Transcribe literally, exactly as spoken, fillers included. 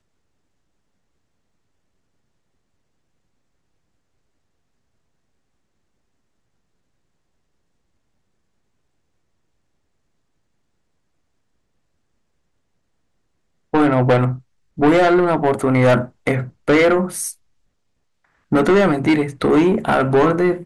Bueno, bueno, voy a darle una oportunidad. Espero, s- no te voy a mentir, estoy al borde